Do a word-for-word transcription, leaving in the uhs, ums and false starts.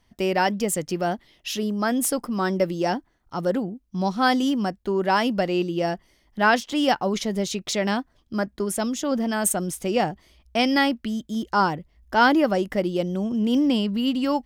ರಾಜ್ಯ ಸಚಿವ ಶ್ರೀ ಮನ್ಸುಖ್ ಮಾಂಡವಿಯ ಅವರು ಮೊಹಾಲಿ ಮತ್ತು ರಾಯ್ ಬರೇಲಿಯ ರಾಷ್ಟ್ರೀಯ ಔಷಧ ಶಿಕ್ಷಣ ಮತ್ತು ಸಂಶೋಧನಾ ಸಂಸ್ಥೆಯ N I P E R ಕಾರ್ಯವೈಖರಿಯನ್ನು ನಿನ್ನೆ ವಿಡಿಯೋ